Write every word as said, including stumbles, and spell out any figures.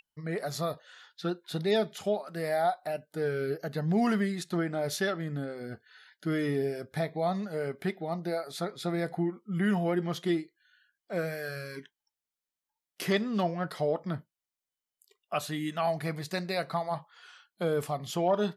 med, altså, så, så det jeg tror, det er, at, øh, at jeg muligvis, du ved, når jeg ser min, øh, du ved, pack one, øh, pick one der, så, så vil jeg kunne lynhurtigt måske øh, kende nogle af kortene, og sige, nå okay, hvis den der kommer øh, fra den sorte,